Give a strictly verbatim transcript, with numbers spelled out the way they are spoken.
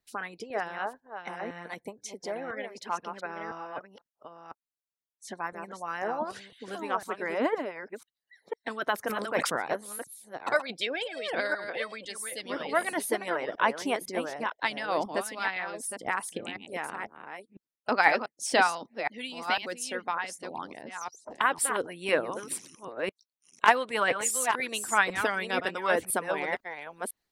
fun idea. Yeah. And I think today yeah. we're going to be talking about uh, surviving in the wild, living off the grid, and what that's going to look like for us. Are we doing it, or are we just simulating? We're, we're going to simulate it. I can't do it. Yeah, I know. That's why I was asking. Yeah. Okay, so who do you think would survive the longest? Absolutely you. I will be like screaming, crying, throwing up in the woods somewhere.